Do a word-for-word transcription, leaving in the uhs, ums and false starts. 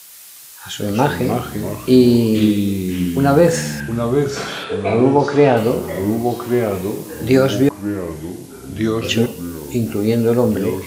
a su imagen, su imagen y, y una vez, una vez lo hubo creado, lo hubo creado Dios vio, creado, Dios hecho, incluyendo el hombre,